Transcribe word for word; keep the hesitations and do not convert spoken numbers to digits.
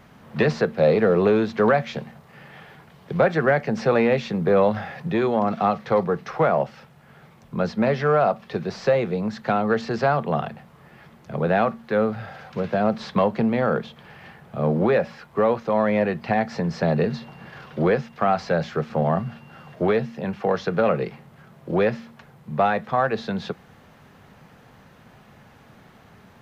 dissipate or lose direction. The budget reconciliation bill due on October twelfth must measure up to the savings Congress has outlined, uh, without, uh, without smoke and mirrors, uh, with growth-oriented tax incentives, with process reform, with enforceability, with bipartisan support.